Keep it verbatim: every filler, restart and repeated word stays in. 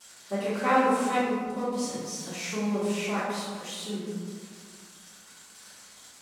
Like a crowd of frightened corpses, a shoal of sharks pursue.